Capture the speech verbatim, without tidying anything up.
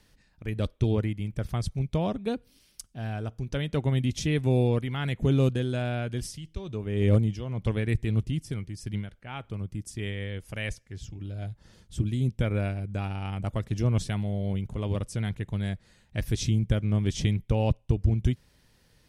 redattori di interfans punto org. Eh, l'appuntamento, come dicevo, rimane quello del, del sito, dove ogni giorno troverete notizie, notizie di mercato, notizie fresche sul, sull'Inter. Da, da qualche giorno siamo in collaborazione anche con F C Inter novecentootto punto it.